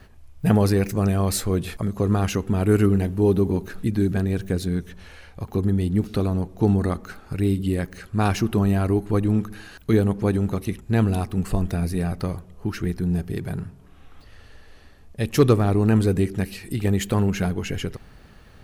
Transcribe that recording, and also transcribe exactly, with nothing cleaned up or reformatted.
Nem azért van-e az, hogy amikor mások már örülnek, boldogok, időben érkezők, akkor mi még nyugtalanok, komorak, régiek, más utonjárók vagyunk, olyanok vagyunk, akik nem látunk fantáziát a húsvét ünnepében. Egy csodaváró nemzedéknek igenis tanulságos eset.